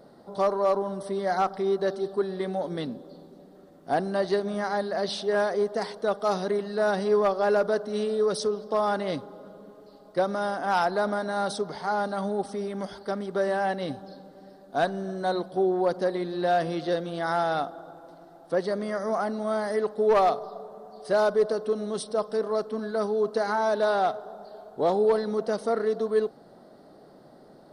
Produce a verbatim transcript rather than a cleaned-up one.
مقرر في عقيدة كل مؤمن أن جميع الأشياء تحت قهر الله وغلبته وسلطانه، كما أعلمنا سبحانه في محكم بيانه أن القوة لله جميعا، فجميع أنواع القوى ثابتة مستقرة له تعالى، وهو المتفرد بالقوة